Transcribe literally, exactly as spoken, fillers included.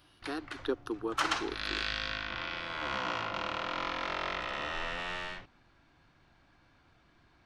Dad picked up the weapon joyfully.